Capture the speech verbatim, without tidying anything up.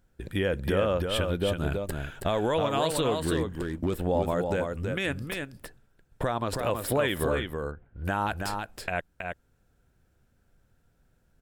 Yeah, duh. Yeah, duh. Shouldn't have done, Shouldn't that. Have done that. Uh, Roland, uh, Roland also, also agreed, agreed with Walmart, with Walmart that, that mint, mint promised, promised a flavor, a flavor not, not act, act.